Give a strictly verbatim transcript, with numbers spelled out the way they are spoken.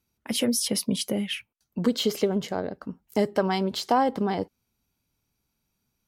О чем сейчас мечтаешь? Быть счастливым человеком. Это моя мечта, это моя...